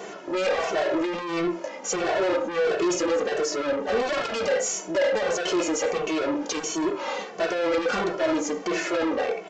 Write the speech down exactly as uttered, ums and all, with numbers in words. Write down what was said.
way of like really saying like, oh, we're A students, better student. I mean, yeah, maybe that's, that, that was the case in secondary and J C, but then when you come to poly, it's a different, like,